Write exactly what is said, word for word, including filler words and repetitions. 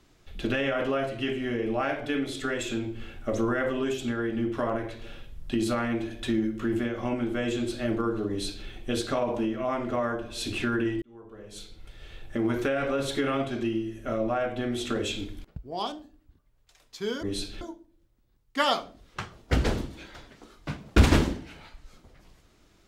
Today I'd like to give you a live demonstration of a revolutionary new product designed to prevent home invasions and burglaries. It's called the OnGuard Security Door Brace. And with that, let's get on to the uh, live demonstration. One, two, go!